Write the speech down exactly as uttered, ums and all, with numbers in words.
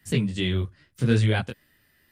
thing to do for those of you out there